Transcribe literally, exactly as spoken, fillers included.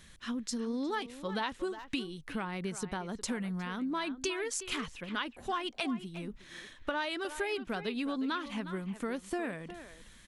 How delightful that will be, cried Isabella, turning round. My dearest Catherine, I quite envy you. But I am afraid, brother, you will not have room for a third.